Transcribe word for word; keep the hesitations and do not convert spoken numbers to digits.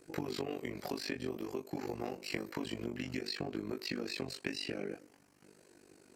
Posons une procédure de recouvrement qui impose une obligation de motivation spéciale.